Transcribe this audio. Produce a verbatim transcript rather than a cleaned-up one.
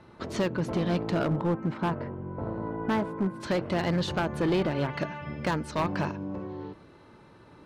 Zirkusdirektor im roten Frack. Meistens trägt er eine schwarze Lederjacke, ganz rocker.